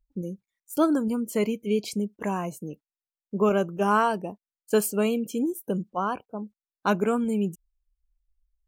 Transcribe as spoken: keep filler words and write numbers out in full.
словно в нем царит вечный праздник. Город Гаага со своим тенистым парком, огромными